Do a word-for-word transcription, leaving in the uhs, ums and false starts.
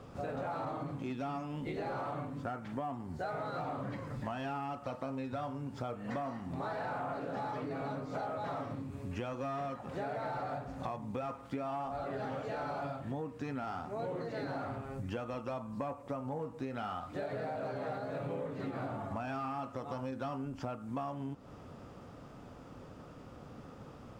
idam sarvam maya tatamidam sarvam jagat abhyaktya murtina jagat abhyakta murtina maya tatamidam sarvam